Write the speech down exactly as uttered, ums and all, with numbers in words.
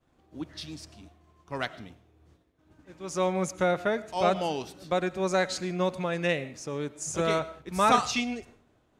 Witchinski. Correct me. It was almost perfect. Almost. But, but it was actually not my name. So it's okay. uh, it's Marcin